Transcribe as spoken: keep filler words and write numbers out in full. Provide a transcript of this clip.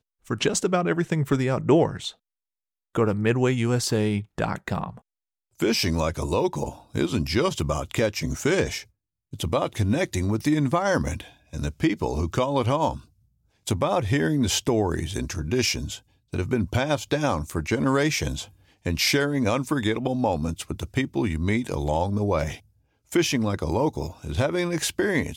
for just about everything for the outdoors. Go to midway U S A dot com. Fishing like a local isn't just about catching fish. It's about connecting with the environment and the people who call it home. It's about hearing the stories and traditions that have been passed down for generations and sharing unforgettable moments with the people you meet along the way. Fishing like a local is having an experience